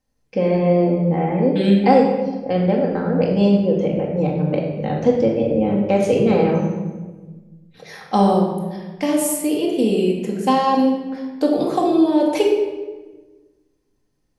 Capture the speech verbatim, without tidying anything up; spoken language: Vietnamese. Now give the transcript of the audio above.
Kê, đấy. Ừm. Ê, ờ, nếu mà nói bạn nghe nhiều thể loại nhạc mà bạn, ờ, thích cái cái, a, ca sĩ nào? Ờ, ca sĩ thì thực ra tôi cũng không, ơ, thích